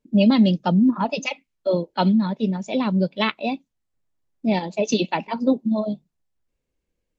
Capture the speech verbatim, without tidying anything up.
Nếu mà mình cấm nó thì chắc ừ, cấm nó thì nó sẽ làm ngược lại ấy. Nên là sẽ chỉ phản tác dụng thôi.